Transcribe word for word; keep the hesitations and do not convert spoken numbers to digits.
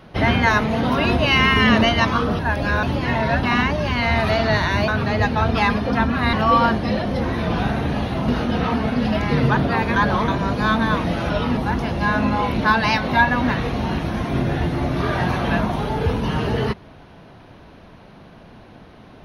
Đây là muối nha, đây là món rất là ngon nha, có cá nha, đây là đây là con gà một trăm hai mươi luôn. Bắt ra cái lỗ ngon ngon không? Rất là ngon luôn. Thò làm cho luôn nè.